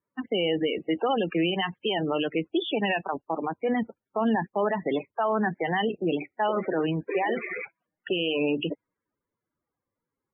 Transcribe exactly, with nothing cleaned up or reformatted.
De, de todo lo que viene haciendo. Lo que sí genera transformaciones son las obras del Estado Nacional y el Estado Provincial que, que